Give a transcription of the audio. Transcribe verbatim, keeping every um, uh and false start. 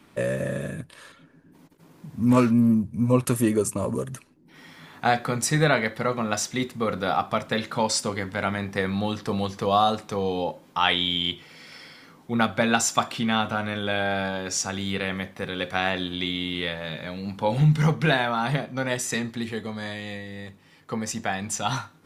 È mol- molto figo snowboard. Eh, considera che però con la splitboard, a parte il costo che è veramente molto molto alto, hai una bella sfacchinata nel salire, mettere le pelli, è è un po' un problema, eh, non è semplice come, come si pensa.